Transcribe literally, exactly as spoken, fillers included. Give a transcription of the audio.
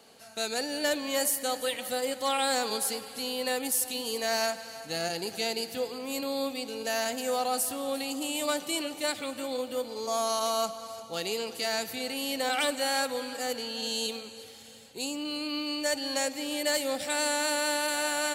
فمن لم يستطع فإطعام ستين مسكينا ذلك لتؤمنوا بالله ورسوله وتلك حدود الله وللكافرين عذاب أليم. إن الذين يحاربون